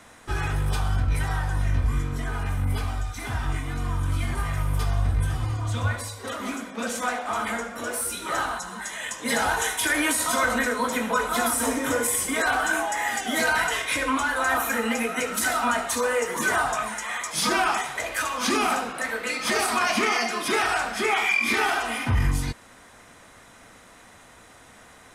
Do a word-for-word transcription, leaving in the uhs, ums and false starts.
Right on her pussy, yeah, yeah. Sure you stores, nigga, looking boy, you some pussy, yeah, yeah. Hit my line for the nigga, they check my Twitter, yeah, yeah. They call me yeah. Nigga, they check my handle, yeah, yeah, yeah.